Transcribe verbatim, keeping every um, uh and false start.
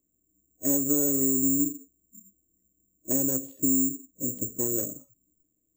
Everly, N F C, and Sephora.